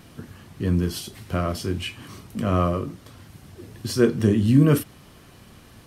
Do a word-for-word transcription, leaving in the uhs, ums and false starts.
in this passage uh, is that the unif